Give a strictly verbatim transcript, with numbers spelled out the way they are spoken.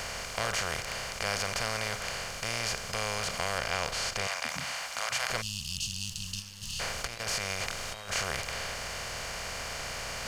archery. Guys, I'm telling you, these bows are outstanding. Go check them out. P S E Archery.